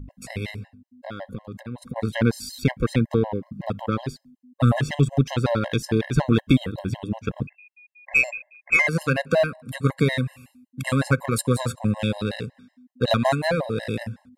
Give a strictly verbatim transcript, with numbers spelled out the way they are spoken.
cuestiones cien por ciento naturales. Cuando decimos mucho esa, esa, esa muletilla, lo decimos mucho, ¿no? Esa es la neta, yo creo que yo me saco las cosas como de, de la manga o de,